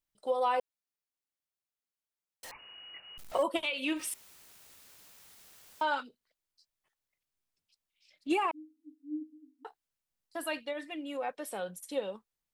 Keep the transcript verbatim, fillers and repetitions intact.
Equalizer. Okay, you've um yeah, because like there's been new episodes too.